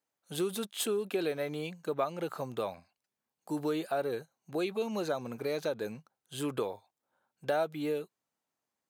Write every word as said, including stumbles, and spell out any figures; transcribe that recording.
jujutsu गेलेनायनि गोबां रोखोम दं, गुबै आरो बयबो मोजां मोनग्राया जादों जुड', दा बियो